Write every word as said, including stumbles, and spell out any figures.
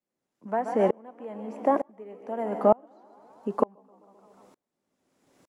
Va ser una pianista, directora de cors i compositora.